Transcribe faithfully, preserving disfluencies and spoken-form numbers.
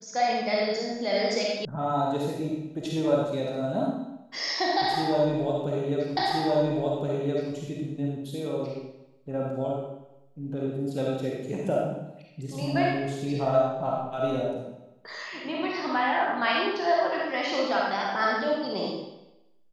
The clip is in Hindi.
उसका इंटेलिजेंस लेवल चेक किया। हाँ, जैसे कि पिछली बार किया था ना। पिछली बार भी बहुत पहेलियाँ पिछली बार भी बहुत पहेलियाँ पूछी थी तुमने मुझसे, और मेरा बहुत इंटेलिजेंस लेवल चेक किया था, जिसमें नहीं मैं बट मोस्टली हार हार ही रहा था। नहीं बट हमारा माइंड जो है वो रिफ्रेश हो जाता है, आप मानते हो कि नहीं?